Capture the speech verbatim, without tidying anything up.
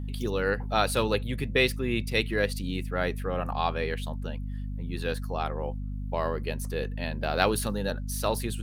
particular, uh, so like you could basically take your S T E T H, right, throw it on Aave or something, and use it as collateral, borrow against it, and uh, that was something that Celsius was